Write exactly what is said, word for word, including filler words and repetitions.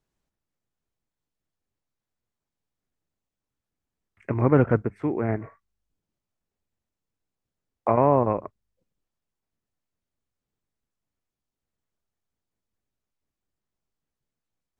الموهبة اللي كانت بتسوقه يعني. اه.